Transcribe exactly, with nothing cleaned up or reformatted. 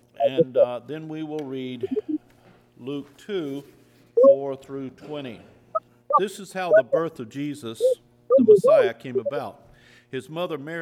and uh, then we will read Luke two, four through twenty. This is how the birth of Jesus, the Messiah, came about. His mother Mary